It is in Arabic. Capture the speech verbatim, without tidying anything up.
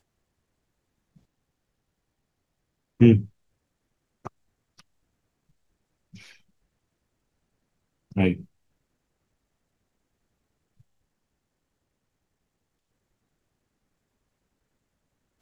مم. ايوه.